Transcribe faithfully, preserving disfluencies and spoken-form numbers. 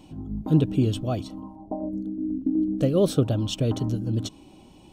and appears white. They also demonstrated that the material